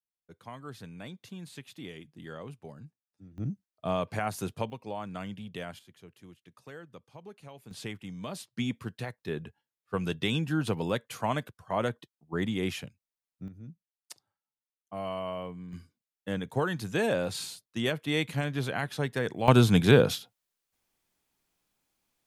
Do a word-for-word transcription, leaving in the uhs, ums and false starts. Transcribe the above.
the Congress in nineteen sixty-eight, the year I was born, mm-hmm. uh, passed this Public Law ninety dash six oh two, which declared the public health and safety must be protected from the dangers of electronic product radiation. Mm-hmm. Um, and according to this, the F D A kind of just acts like that law doesn't exist.